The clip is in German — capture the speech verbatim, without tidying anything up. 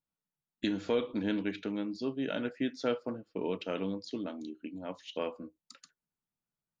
Ihm folgten Hinrichtungen sowie eine Vielzahl von Verurteilungen zu langjährigen Haftstrafen.